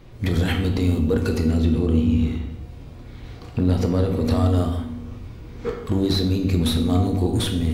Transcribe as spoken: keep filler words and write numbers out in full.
जो रहमतें और बरकतें नाजिल हो रही हैं, अल्लाह तबारक व तआला रूए ज़मीन के मुसलमानों को उसमें